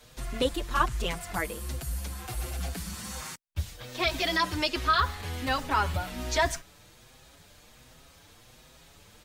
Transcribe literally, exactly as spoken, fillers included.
Make It Pop Dance Party. Can't get enough of Make It Pop? No problem. Just